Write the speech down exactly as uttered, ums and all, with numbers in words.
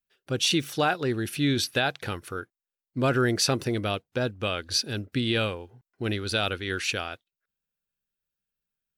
but she flatly refused that comfort, muttering something about bedbugs and B O when he was out of earshot.